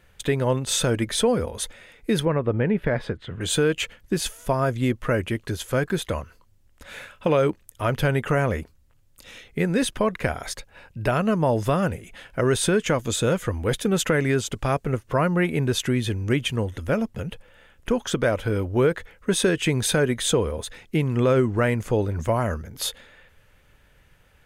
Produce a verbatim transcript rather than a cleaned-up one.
Testing on sodic soils is one of the many facets of research this five-year project is focused on. Hello, I'm Tony Crowley. In this podcast, Dana Mulvaney, a research officer from Western Australia's Department of Primary Industries and Regional Development, talks about her work researching sodic soils in low rainfall environments.